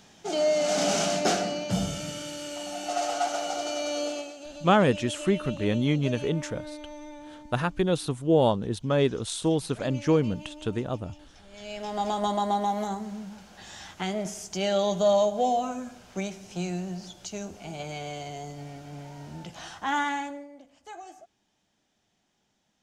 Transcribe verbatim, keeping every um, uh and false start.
Marriage is frequently an union of interest. The happiness of one is made a source of enjoyment to the other. And still the war refused to end. And